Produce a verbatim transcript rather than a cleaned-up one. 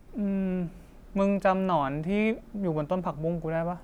อืมมึงจำหนอนที่อยู่บนต้นผักบุ้งกูได้ปะ